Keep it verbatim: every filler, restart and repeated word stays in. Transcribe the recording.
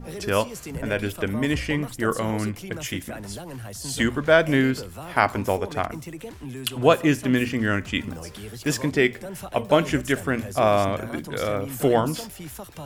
till, and that is diminishing your own achievements. Super bad news, happens all the time. What is diminishing your own achievements? This can take a bunch of different uh, uh, forms.